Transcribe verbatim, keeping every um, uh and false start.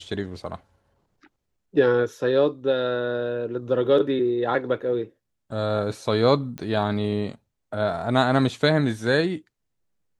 شريف بصراحة. يعني الصياد آه، للدرجة دي عاجبك قوي؟ آه الصياد يعني. آه انا انا مش فاهم ازاي